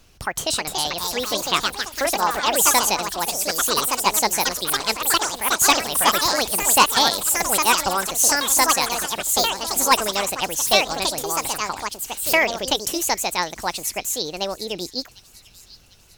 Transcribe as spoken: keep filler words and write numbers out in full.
partition of A if three things happen. First of all, for every subset of the collection split C, that subset must be non-empty. Secondly, for every point in the set A, point F belongs to some subset of every state. This is like when we notice that every state will eventually belong to some color. Third, if we take two subsets out of the collection script C, then they will either be equal